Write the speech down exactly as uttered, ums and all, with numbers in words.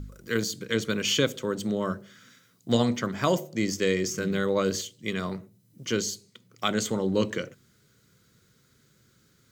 there's there's been a shift towards more long-term health these days than there was, you know, just I just want to look good.